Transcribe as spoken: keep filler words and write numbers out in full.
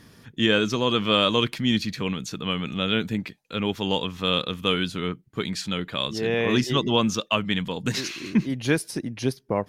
Yeah, there's a lot of uh, a lot of community tournaments at the moment, and I don't think an awful lot of uh, of those are putting snow cards yeah, in, or at least it, not the ones that I've been involved in. it, it just it just part